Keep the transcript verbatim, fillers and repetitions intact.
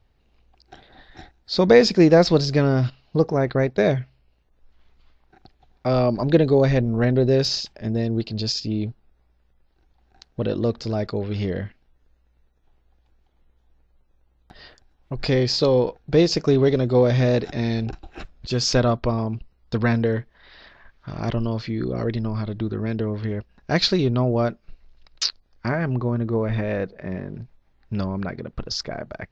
So basically that's what it's gonna look like right there. Um, I'm gonna go ahead and render this, and then we can just see what it looked like over here. Okay, so basically we're gonna go ahead and just set up um, the render. uh, I don't know if you already know how to do the render over here. Actually, you know what, I am going to go ahead and no, I'm not gonna put a sky back